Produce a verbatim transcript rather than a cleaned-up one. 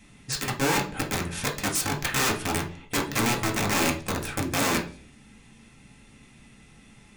This could not have been affected so powerfully in any other way than through them.